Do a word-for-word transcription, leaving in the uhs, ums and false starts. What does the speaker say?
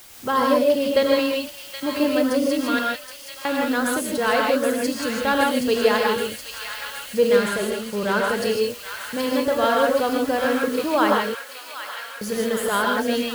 ॿाहिरि खेतनि में मूंखे मंझंदि जी मानी ऐं मुनासिब जाइ ॻोल्हण जी चिंता लॻी पई आहे। बिना सही खुराक जे महिनत वारो कमु करणु ॾुखियो आहे। गुज़िरियल साल में